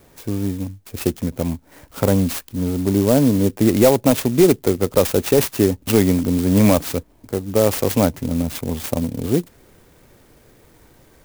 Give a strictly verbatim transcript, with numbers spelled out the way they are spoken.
всю жизнь, со всякими там хроническими заболеваниями. Это я, я вот начал бегать-то как раз отчасти джогингом заниматься, когда сознательно начал уже сам жить.